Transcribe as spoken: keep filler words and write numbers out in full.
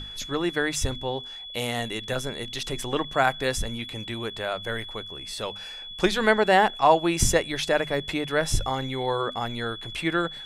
It's really very simple, and it doesn't. It just takes a little practice, and you can do it uh, very quickly. So please remember that. Always set your static I P address on your on your computer